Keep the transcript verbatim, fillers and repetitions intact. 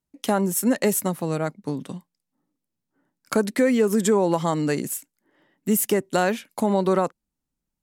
kendisini esnaf olarak buldu. Kadıköy Yazıcıoğlu Han'dayız. Disketler, Commodore